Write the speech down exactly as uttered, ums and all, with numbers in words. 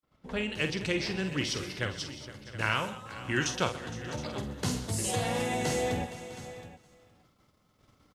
Plain Education and Research Council. Now, here's Tucker.